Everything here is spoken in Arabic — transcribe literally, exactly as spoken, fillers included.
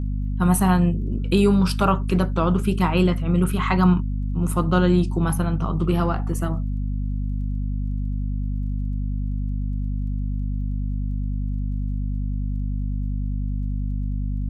فمثلا ايه يوم مشترك كده بتقعدوا فيه كعيلة تعملوا فيه حاجة م- مفضلة ليكوا مثلا تقضوا بيها وقت سوا؟